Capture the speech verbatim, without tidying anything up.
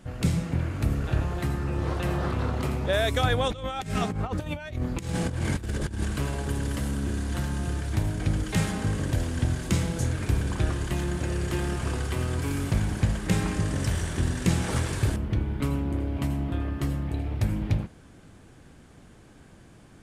Yeah, got him. Well done. I'll, I'll do you, mate.